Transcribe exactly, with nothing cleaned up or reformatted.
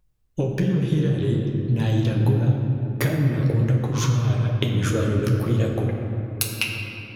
Opiyo Hirare naayiragura kandi naakunda kujwara ebijwaro birikwiragura